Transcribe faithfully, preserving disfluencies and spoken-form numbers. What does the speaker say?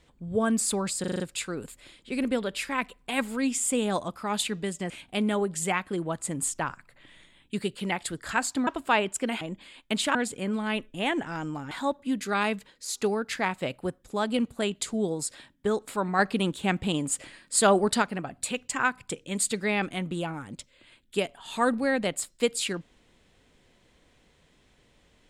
one source of truth. You're going to be able to track every sale across your business and know exactly what's in stock. You could connect with customers. Shopify, it's going to and shoppers inline and online help you drive store traffic with plug-and-play tools built for marketing campaigns. So we're talking about TikTok to Instagram and beyond. Get hardware that fits your